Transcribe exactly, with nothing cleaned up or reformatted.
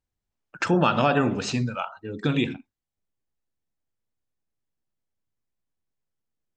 抽满的话就是五星，对吧？就更厉害。